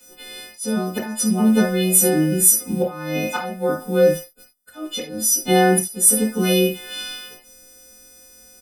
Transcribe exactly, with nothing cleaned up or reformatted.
So that's one of the reasons why I work with coaches, and specifically